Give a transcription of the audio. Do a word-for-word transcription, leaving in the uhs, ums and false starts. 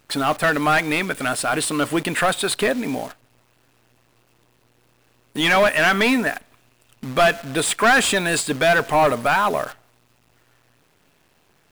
And I'll turn to Mike Nemeth and I said, I just don't know if we can trust this kid anymore. You know what? And I mean that. But discretion is the better part of valor.